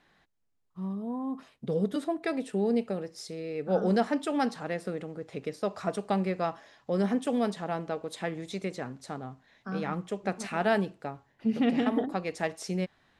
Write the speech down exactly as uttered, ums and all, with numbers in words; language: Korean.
아, 너도 성격이 좋으니까 그렇지. 뭐 어느 아, 한쪽만 잘해서 이런 게 되겠어? 가족 관계가 어느 한쪽만 잘한다고 잘 유지되지 않잖아. 아, 양쪽 다 그런 거구나. 잘하니까 이렇게 화목하게 잘 지내.